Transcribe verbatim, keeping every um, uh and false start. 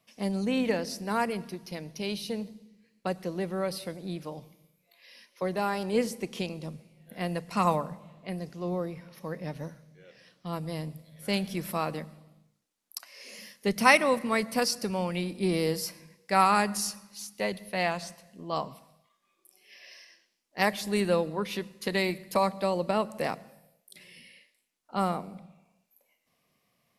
And lead us not into temptation, but deliver us from evil. For thine is the kingdom, and the power, and the glory forever. Amen. Thank you, Father. The title of my testimony is God's Steadfast Love. Actually, the worship today talked all about that. Um,